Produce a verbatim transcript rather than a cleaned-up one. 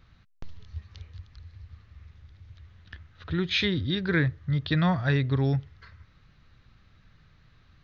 включи игры не кино а игру